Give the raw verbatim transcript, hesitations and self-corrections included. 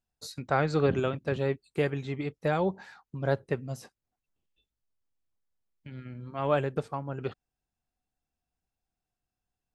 بس انت عايزه غير لو انت جايب جايب الجي بي اي بتاعه ومرتب مثلا. امم اوائل الدفعه هم اللي